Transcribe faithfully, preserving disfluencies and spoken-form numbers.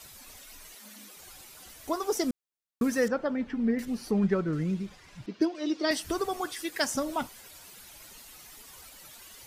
Quando você usa exatamente o mesmo som de Elden Ring, então ele traz toda uma modificação, uma